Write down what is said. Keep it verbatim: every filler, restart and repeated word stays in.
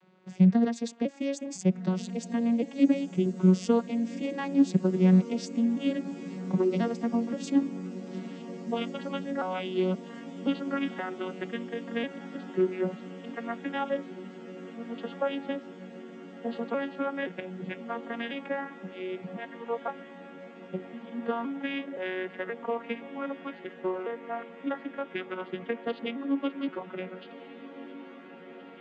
ciento de las especies de insectos están en declive y que incluso en cien años se podrían extinguir. ¿Cómo han llegado a esta conclusión? Bueno, pues hemos llegado a ello pues realizando setenta y tres estudios internacionales en muchos países, especialmente en Norteamérica y en Europa, donde eh, se recoge, bueno, pues esto es la, la situación de los insectos en grupos muy concretos.